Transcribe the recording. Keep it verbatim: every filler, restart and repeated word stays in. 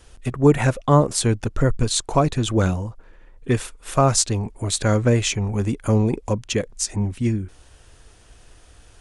it would have answered the purpose quite as well if fasting or starvation were the only objects in view.